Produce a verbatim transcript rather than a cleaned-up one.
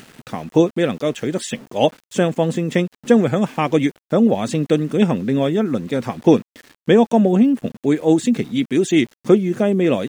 談判未能夠取得成果，雙方聲稱將會喺下個月喺華盛頓舉行另外一輪嘅談判。美國國務卿蓬佩奧星期二表示，佢預計未來